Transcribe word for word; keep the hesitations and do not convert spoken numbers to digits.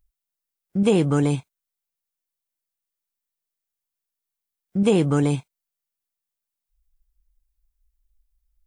Debole. Debole.